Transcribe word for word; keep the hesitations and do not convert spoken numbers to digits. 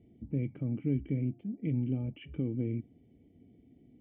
They congregate in large coveys.